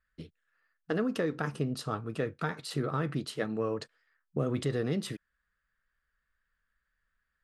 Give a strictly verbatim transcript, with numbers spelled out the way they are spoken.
And then we go back in time. We go back to I B T M World, where we did an interview